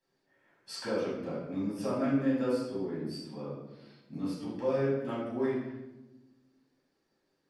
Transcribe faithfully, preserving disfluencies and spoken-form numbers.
скажем так, на национальное достоинство, наступает ногой